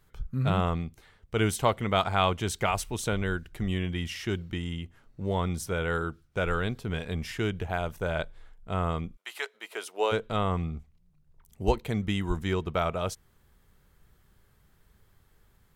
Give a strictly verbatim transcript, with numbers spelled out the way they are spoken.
Mm-hmm. Um, but it was talking about how just gospel-centered communities should be ones that are that are intimate and should have that um, because because what um, what can be revealed about us